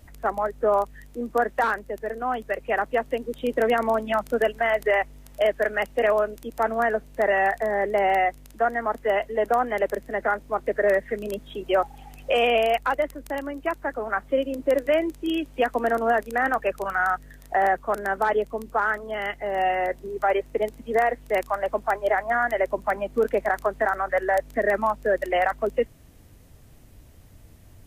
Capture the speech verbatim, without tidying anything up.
molto importante per noi, perché la piazza in cui ci ritroviamo ogni otto del mese è per mettere i panuelos per eh, le donne morte, le donne e le persone trans morte per femminicidio. E adesso saremo in piazza con una serie di interventi, sia come Non Una di Meno che con, una, eh, con varie compagne eh, di varie esperienze diverse, con le compagne iraniane, le compagne turche che racconteranno del terremoto e delle raccolte